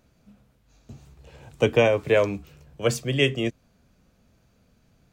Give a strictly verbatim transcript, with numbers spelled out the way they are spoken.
Такая прям восьмилетняя